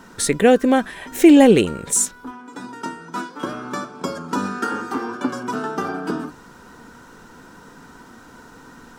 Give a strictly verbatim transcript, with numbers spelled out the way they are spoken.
Συγκρότημα Φιλαλίνς.